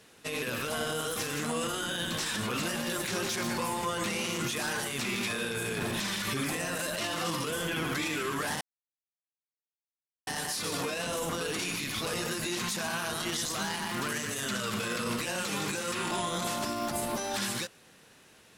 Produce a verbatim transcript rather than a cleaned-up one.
Made of earth and wood, a little country boy named Johnny B. Good, who never ever learned to read or write so well, but he could play the guitar just like ringing a bell. Go, go, go.